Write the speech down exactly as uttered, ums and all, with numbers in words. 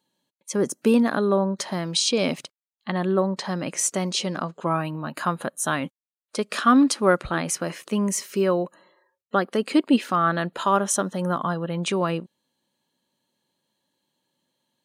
So it's been a long-term shift and a long-term extension of growing my comfort zone to come to a place where things feel like they could be fun and part of something that I would enjoy.